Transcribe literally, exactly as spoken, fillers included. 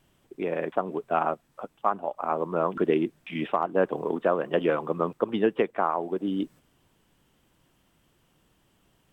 嘅生活啊、返學啊咁樣，佢哋住法咧同澳洲人一樣咁樣，咁變咗即係教嗰啲